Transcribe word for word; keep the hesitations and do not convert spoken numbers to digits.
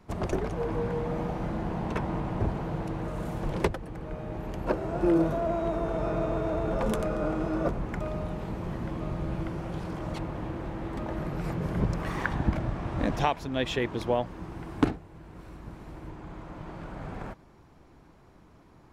And top's in nice shape as well.